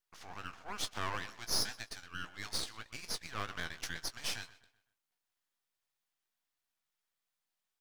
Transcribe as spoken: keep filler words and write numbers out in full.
four hundred horsepower and would send it to the rear wheels through an eight-speed automatic transmission.